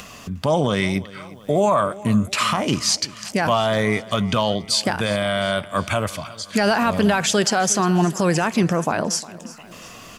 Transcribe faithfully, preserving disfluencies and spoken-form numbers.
bullied or enticed yeah. by adults yeah. that are pedophiles. Yeah, that happened um, actually to us on one of Chloe's acting profiles.